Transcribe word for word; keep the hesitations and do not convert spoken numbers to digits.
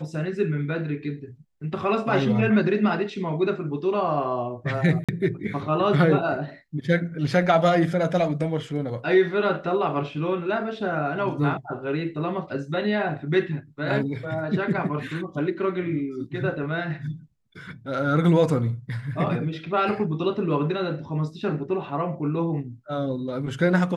بس هننزل من بدري كده. انت خلاص بقى عشان ايوه ريال ايوه. مدريد ما عادتش موجوده في البطوله. ف... فخلاص ايوه. بقى. نشجع نشجع بقى اي فرقه تلعب قدام برشلونه بقى. اي فرقه تطلع برشلونه؟ لا يا باشا، انا وابن عمك بالظبط. الغريب طالما في اسبانيا في بيتها، فاهم؟ ايوه. فشجع برشلونه، خليك راجل كده، تمام. راجل وطني. اه، مش كفايه عليكم البطولات اللي واخدينها؟ ده انتوا خمستاشر بطوله حرام كلهم. اه والله المشكله ان احنا